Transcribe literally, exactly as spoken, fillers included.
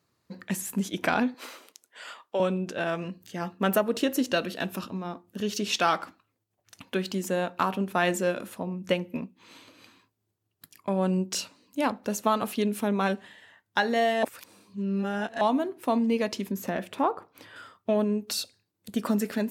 es ist nicht egal. Und ähm, ja, man sabotiert sich dadurch einfach immer richtig stark durch diese Art und Weise vom Denken. Und ja, das waren auf jeden Fall mal alle Formen vom negativen Self-Talk. Und die Konsequenzen